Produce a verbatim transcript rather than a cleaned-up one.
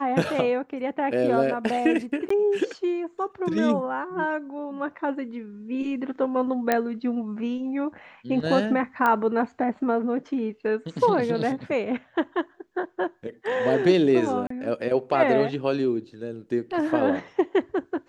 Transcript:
Ai, até eu queria estar aqui, ó, Ela na bad, triste, só para o meu Triste. lago, uma casa de vidro, tomando um belo de um vinho, enquanto Né? me acabo nas péssimas notícias. Sonho, né, Fê? Mas beleza, Sonho. é é o padrão É. de Hollywood, né, não tem o que falar.